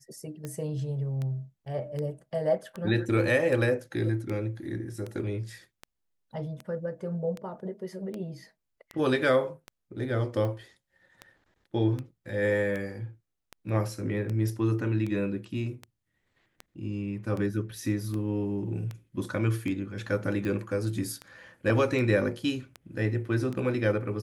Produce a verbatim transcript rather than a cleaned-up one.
Eu sei que você é engenheiro é, elé- elétrico, né? Eletro... É, elétrica, eletrônica, exatamente. A gente pode bater um bom papo depois sobre isso. Pô, legal, legal, top. Pô, é... Nossa, minha, minha esposa tá me ligando aqui e talvez eu preciso buscar meu filho. Acho que ela tá ligando por causa disso. Daí eu vou atender ela aqui, daí depois eu dou uma ligada pra você.